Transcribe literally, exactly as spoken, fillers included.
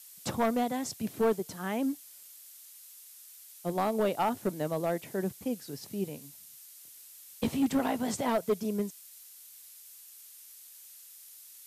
torment us before the time? A long way off from them, a large herd of pigs was feeding. If you drive us out, the demons